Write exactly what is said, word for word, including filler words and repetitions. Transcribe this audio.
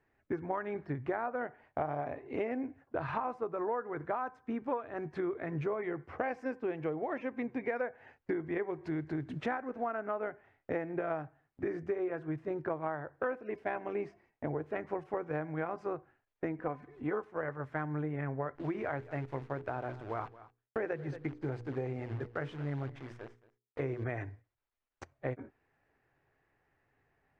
this morning to gather uh, in the house of the Lord with God's people and to enjoy your presence, to enjoy worshiping together, to be able to, to, to chat with one another. And uh, this day, as we think of our earthly families and we're thankful for them, we also think of your forever family, and we're, we are thankful for that as well. Pray that you speak to us today in the precious name of Jesus. Amen. Amen.